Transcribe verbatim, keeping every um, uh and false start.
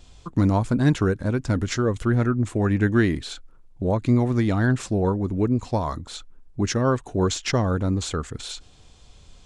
Workmen often enter it at a temperature of three hundred forty degrees, walking over the iron floor with wooden clogs, which are of course charred on the surface.